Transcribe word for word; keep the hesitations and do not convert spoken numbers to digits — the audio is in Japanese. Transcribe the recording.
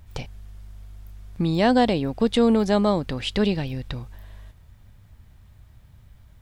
って。見やがれ横丁のざまおと一人が言うと、